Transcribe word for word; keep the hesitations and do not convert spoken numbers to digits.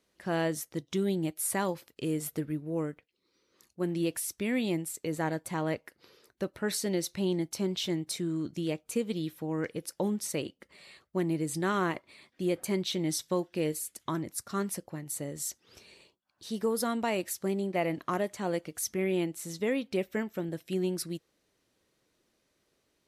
because the doing itself is the reward. When the experience is autotelic, the person is paying attention to the activity for its own sake. When it is not, the attention is focused on its consequences. He goes on by explaining that an autotelic experience is very different from the feelings we